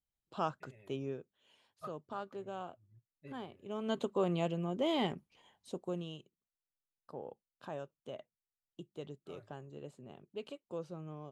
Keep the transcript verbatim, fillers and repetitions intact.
パークってええ。いう、そあ、う、パーパークありますクが、よね。ええはい、いええ。ろんなところにあるので、そこに、こう、通って行ってるっていうはい。感じですね。で、結構その